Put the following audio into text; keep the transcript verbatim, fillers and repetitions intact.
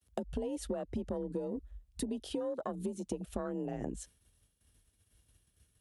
a place where people go to be cured of visiting foreign lands.